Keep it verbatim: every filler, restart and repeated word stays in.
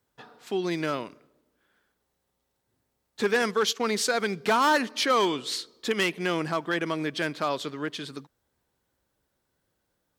fully known. To them, verse twenty-seven, God chose to make known how great among the Gentiles are the riches of the